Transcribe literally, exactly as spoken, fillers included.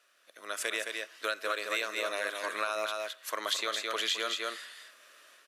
una feria durante varios días donde van a haber jornadas, formación, exposición.